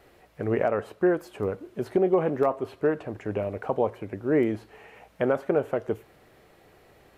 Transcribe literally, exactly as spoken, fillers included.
and we add our spirits to it, it's going to go ahead and drop the spirit temperature down a couple extra degrees, and that's going to affect the